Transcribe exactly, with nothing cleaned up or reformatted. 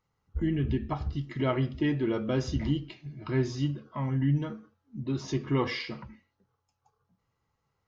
Une des particularités de la basilique réside en l'une de ses cloches.